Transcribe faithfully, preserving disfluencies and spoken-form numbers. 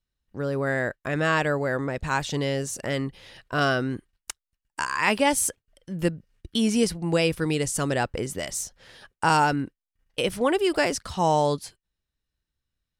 really where I'm at or where my passion is. And um, I guess the easiest way for me to sum it up is this. Um, if one of you guys called